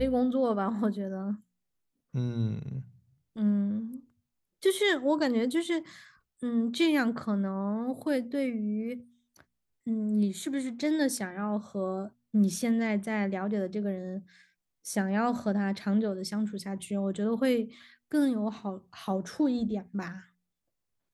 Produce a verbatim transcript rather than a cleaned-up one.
非工作吧，我觉得。嗯嗯，就是我感觉就是，嗯，这样可能会对于，嗯，你是不是真的想要和你现在在了解的这个人，想要和他长久的相处下去，我觉得会更有好好处一点吧。